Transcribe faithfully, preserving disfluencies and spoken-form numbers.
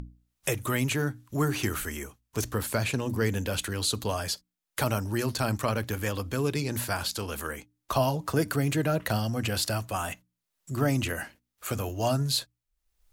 At Grainger, we're here for you with professional-grade industrial supplies. Count on real-time product availability and fast delivery. Call, click Grainger dot com, or just stop by. Grainger, for the ones